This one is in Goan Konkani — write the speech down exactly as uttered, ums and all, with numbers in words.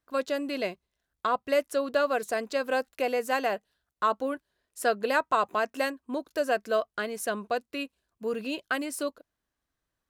वचन दिलें आपले चवदा वर्सांचें व्रत केलें जाल्यार आपूण सगल्या पापांतल्यान मुक्त जातलों आनी संपत्ती, भुरगीं आनी सूख